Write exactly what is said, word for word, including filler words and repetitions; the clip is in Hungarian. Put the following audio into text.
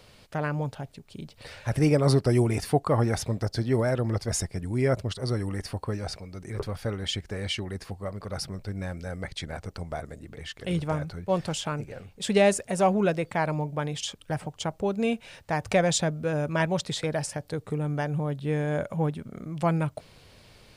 Talán mondhatjuk így. Hát régen az volt a jólétfoka, hogy azt mondtad, hogy jó, elromlott, veszek egy újat, most az a jólétfoka, hogy azt mondod, illetve a felelősségteljes jólétfoka, amikor azt mondod, hogy nem, nem, megcsináltatom, bármennyibe is kerül. Így van, tehát, hogy... pontosan. Igen. És ugye ez, ez a hulladékáramokban is le fog csapódni, tehát kevesebb, már most is érezhető különben, hogy, hogy vannak